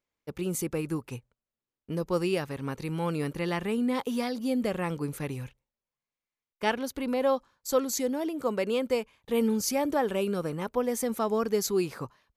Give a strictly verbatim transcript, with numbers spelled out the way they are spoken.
de príncipe y duque. No podía haber matrimonio entre la reina y alguien de rango inferior. Carlos primero solucionó el inconveniente renunciando al reino de Nápoles en favor de su hijo,